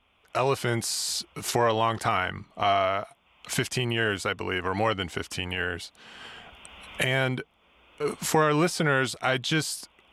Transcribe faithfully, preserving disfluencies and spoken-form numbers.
elephants for a long time, uh, fifteen years, I believe, or more than fifteen years. And for our listeners, I just